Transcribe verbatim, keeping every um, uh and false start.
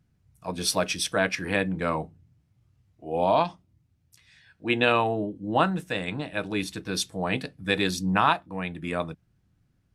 I'll just let you scratch your head and go, what? We know one thing, at least at this point, that is not going to be on the